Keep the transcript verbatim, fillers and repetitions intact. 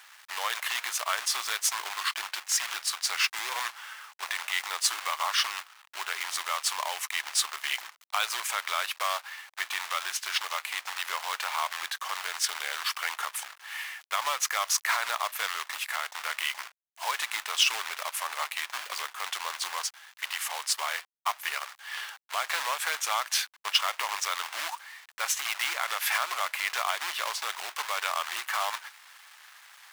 neuen Krieges einzusetzen, um bestimmte Ziele zu zerstören und den Gegner zu überraschen oder ihn sogar zum Aufgeben zu bewegen. Also vergleichbar mit den ballistischen Raketen, die wir heute haben, mit konventionellen Sprengköpfen. Damals gab es keine Abwehrmöglichkeiten dagegen. Heute geht das schon mit Abfangraketen, also könnte man sowas wie die V zwei abwehren. Michael Neufeld sagt und schreibt auch in seinem Buch, dass die Idee einer Fernrakete eigentlich aus einer Gruppe bei der Armee kam,